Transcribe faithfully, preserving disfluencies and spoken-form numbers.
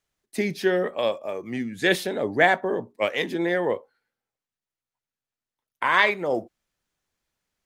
teacher, a, a musician, a rapper, an engineer. Or I know